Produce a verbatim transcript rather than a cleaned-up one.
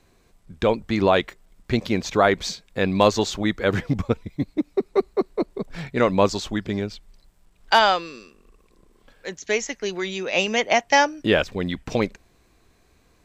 Don't be like Pinky and Stripes and muzzle sweep everybody. You know what muzzle sweeping is? Um, it's basically where you aim it at them. Yes, when you point